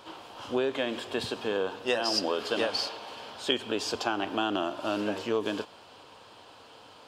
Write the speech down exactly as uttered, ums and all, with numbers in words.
we're going to disappear yes. downwards in yes. a suitably satanic manner, and okay. you're going to